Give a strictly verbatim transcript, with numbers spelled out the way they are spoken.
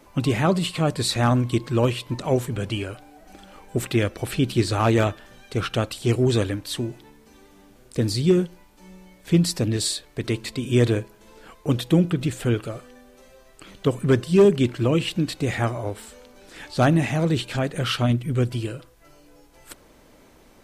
und die Herrlichkeit des Herrn geht leuchtend auf über dir, ruft der Prophet Jesaja der Stadt Jerusalem zu. Denn siehe, Finsternis bedeckt die Erde und dunkel die Völker. Doch über dir geht leuchtend der Herr auf. Seine Herrlichkeit erscheint über dir.